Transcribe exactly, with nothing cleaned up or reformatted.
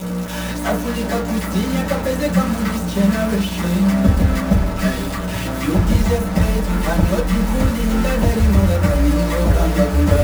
Africa pustynia kapezeka mu this generation. Hey, you deserve it, I'm not including that anymore.